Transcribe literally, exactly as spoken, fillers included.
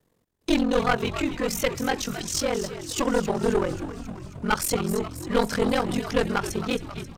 Il n'aura vécu que sept matchs officiels sur le banc de l'O M. Marcelino, l'entraîneur du club marseillais,